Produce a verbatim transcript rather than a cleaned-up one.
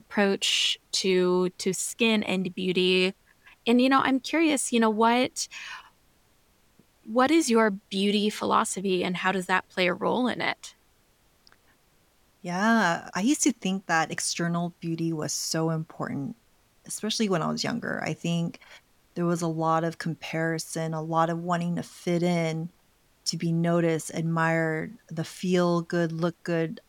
approach to to skin and beauty. And, you know, I'm curious, you know, what what is your beauty philosophy and how does that play a role in it? Yeah, I used to think that external beauty was so important, especially when I was younger. I think there was a lot of comparison, a lot of wanting to fit in, to be noticed, admired, the feel good, look good